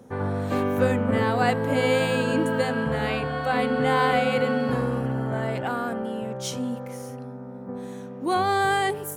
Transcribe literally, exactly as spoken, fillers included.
For now I paint them night by night in moonlight on your cheeks. Once